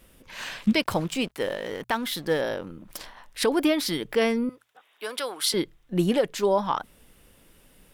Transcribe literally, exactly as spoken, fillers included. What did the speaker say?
对恐惧的当时的守护天使跟勇者武士离了桌哈。